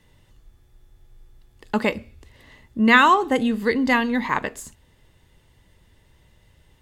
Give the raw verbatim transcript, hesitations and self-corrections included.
Okay, now that you've written down your habits,